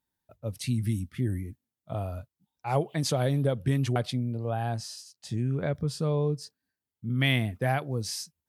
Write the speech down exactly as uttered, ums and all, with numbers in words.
of T V, period. Uh, I and so I ended up binge watching the last two episodes. Man, that was